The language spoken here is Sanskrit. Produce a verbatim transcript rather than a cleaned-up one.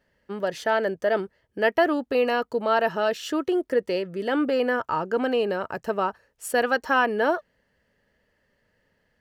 वर्षानन्तरं नटरूपेण कुमारः शूटिङ्ग् कृते विलम्बेन आगमनेन अथवा सर्वथा न